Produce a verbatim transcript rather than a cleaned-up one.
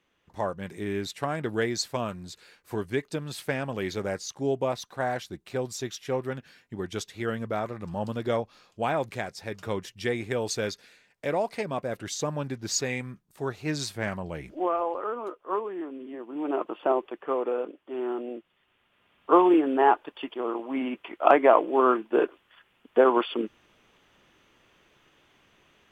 Department is trying to raise funds for victims' families of that school bus crash that killed six children. You were just hearing about it a moment ago. Wildcats head coach Jay Hill says it all came up after someone did the same for his family. Well, early, earlier in the year, we went out to South Dakota, and early in that particular week, I got word that there were some